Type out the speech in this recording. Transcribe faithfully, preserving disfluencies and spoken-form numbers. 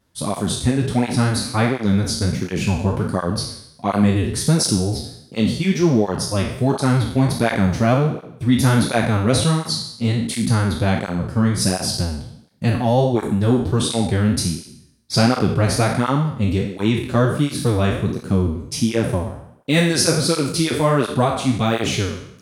So offers ten to twenty times higher limits than traditional corporate cards, automated expense tools, and huge rewards like four times points back on travel, three times back on restaurants, and two times back on recurring SaaS spend. And all with no personal guarantee. Sign up at Brex dot com and get waived card fees for life with the code T F R. And this episode of T F R is brought to you by Assure.